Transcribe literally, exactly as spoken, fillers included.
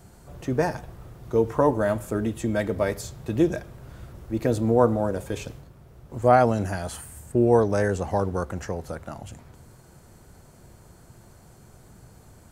Too bad. Go program thirty-two megabytes to do that. It becomes more and more inefficient. Violin has four layers of hardware control technology.